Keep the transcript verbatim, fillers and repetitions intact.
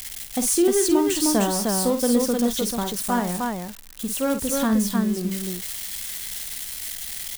As soon as Montresor saw the little Duchess by the fire, he threw up his hands in relief.